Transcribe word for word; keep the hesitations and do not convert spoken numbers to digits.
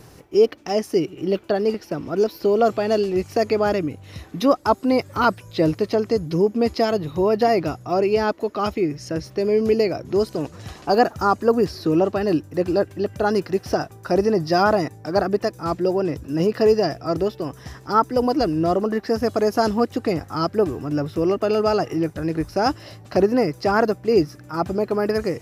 एक ऐसे electronic rickshaw मतलब सोलर पैनल रिक्शा के बारे में जो अपने आप चलते चलते धूप में चार्ज हो जाएगा और ये आपको काफ़ी सस्ते में भी मिलेगा। दोस्तों अगर आप लोग भी सोलर पैनल इलेक्ट्रॉनिक रिक्शा खरीदने जा रहे हैं, अगर अभी तक आप लोगों ने नहीं खरीदा है और दोस्तों आप लोग मतलब नॉर्मल रिक्शा से परेशान हो चुके हैं, आप लोग मतलब सोलर पैनल वाला इलेक्ट्रॉनिक रिक्शा खरीदने चाह रहे तो प्लीज़ आप हमें कमेंट करके